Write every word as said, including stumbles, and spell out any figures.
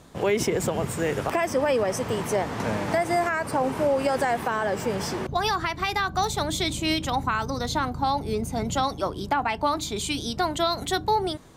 威胁什么之类的吧。开始会以为是地震，但是它重复又再发了讯息。网友还拍到高雄市区中华路的上空，云层中有一道白光持续移动中，这不明。